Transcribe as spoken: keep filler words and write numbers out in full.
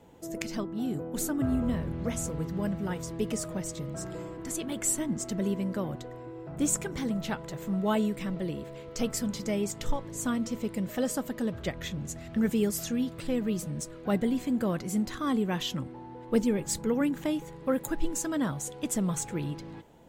that could help you or someone you know wrestle with one of life's biggest questions. Does it make sense to believe in God? This compelling chapter from Why You Can Believe takes on today's top scientific and philosophical objections and reveals three clear reasons why belief in God is entirely rational. Whether you're exploring faith or equipping someone else, it's a must-read.